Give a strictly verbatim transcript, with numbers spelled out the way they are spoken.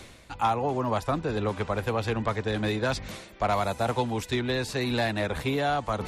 Algo, bueno, bastante de lo que parece va a ser un paquete de medidas para abaratar combustibles y la energía.